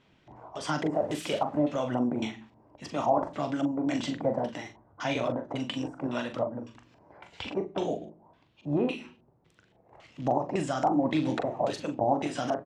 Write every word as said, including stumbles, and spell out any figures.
और साथ ही साथ इसके अपने प्रॉब्लम भी हैं। इसमें हॉट प्रॉब्लम भी मेंशन किया जाते हैं, हाई ऑर्डर थिंकिंग स्किल वाले प्रॉब्लम। ठीक है, तो ये बहुत ही ज़्यादा मोटी बुक है और इसमें बहुत ही ज़्यादा